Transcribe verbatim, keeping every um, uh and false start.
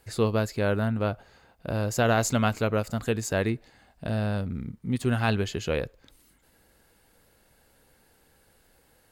صحبت کردن و سر اصل مطلب رفتن خیلی سریع میتونه حل بشه شاید.